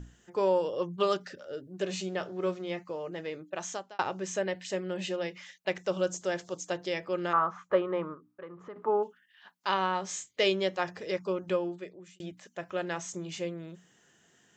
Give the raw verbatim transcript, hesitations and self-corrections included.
jako vlk drží na úrovni jako, nevím, prasata, aby se nepřemnožili, tak tohle je v podstatě jako na stejném principu a stejně tak jako jdou využít takhle na snížení